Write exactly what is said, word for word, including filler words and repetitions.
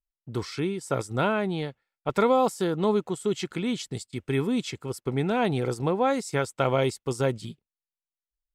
души, сознания, отрывался новый кусочек личности, привычек, воспоминаний, размываясь и оставаясь позади.